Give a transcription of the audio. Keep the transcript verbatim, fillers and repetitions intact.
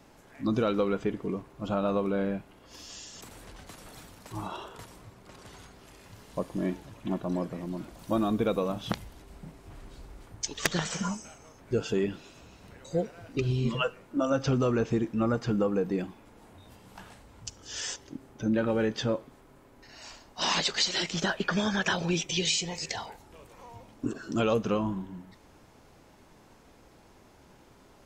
No tira el doble círculo. O sea, la doble... Oh. Fuck me. No está muerto, está muerto. Bueno, han tirado todas. ¿Y tú te has tirado? Yo sí. Joder. No, no le he hecho el doble, cir... no le he hecho el doble, tío. Tendría que haber hecho... Ah, oh, yo que se la he quitado. ¿Y cómo ha matado a Will, tío, si se la ha quitado? El otro.